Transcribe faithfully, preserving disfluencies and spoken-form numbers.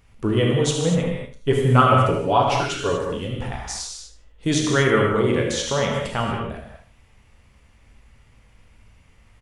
Brienne was winning, if none of the Watchers broke the impasse. His greater weight and strength counted now.